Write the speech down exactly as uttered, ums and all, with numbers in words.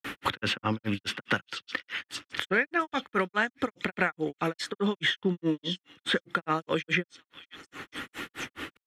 které se máme víc starat. To je naopak problém pro Prahu, ale z toho výzkumu se ukázalo, že